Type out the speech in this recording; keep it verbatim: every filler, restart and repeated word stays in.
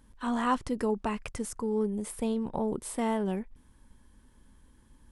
I'll have to go back to school in the same old sailor.